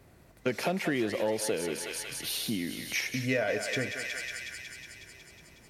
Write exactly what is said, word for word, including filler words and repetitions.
The country is also huge. Yeah, it's just...